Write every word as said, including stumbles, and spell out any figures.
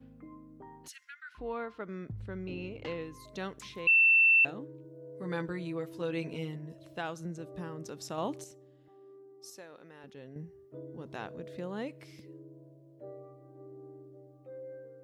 Tip number four from, from me is don't shave. Remember, you are floating in thousands of pounds of salt. So imagine what that would feel like.